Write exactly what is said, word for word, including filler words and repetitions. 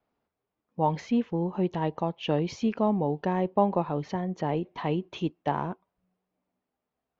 黃師傅去大角嘴詩歌舞街幫個後生仔睇跌打